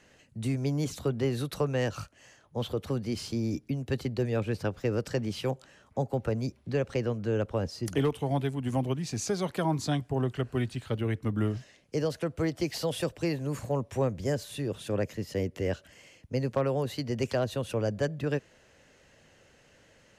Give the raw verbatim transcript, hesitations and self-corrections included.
du ministre des Outre-mer. On se retrouve d'ici une petite demi-heure juste après votre édition en compagnie de la présidente de la province sud. Et l'autre rendez-vous du vendredi, c'est seize heures quarante-cinq pour le Club Politique Radio Rythme Bleu. Et dans ce Club Politique, sans surprise, nous ferons le point bien sûr sur la crise sanitaire. Mais nous parlerons aussi des déclarations sur la date du référendum.